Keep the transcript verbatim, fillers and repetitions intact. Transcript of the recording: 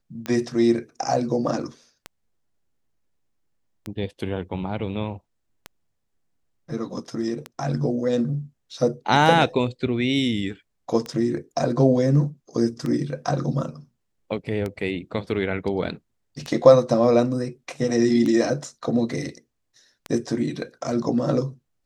destruir algo malo. Destruir algo malo, no. Pero construir algo bueno. O sea, Ah, estaría construir. construir algo bueno o destruir algo malo. Ok, ok, construir algo bueno. Es que cuando estamos hablando de credibilidad, como que destruir algo malo